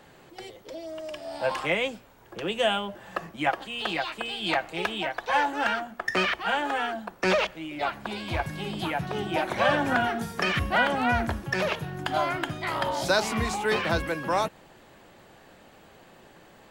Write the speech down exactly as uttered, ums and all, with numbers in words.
Okay, here we go. Yucky, yucky, yucky, yuck. Uh-huh. Uh-huh. Yucky, yucky, yucky, yuck. Uh-huh. Uh-huh. Sesame Street has been brought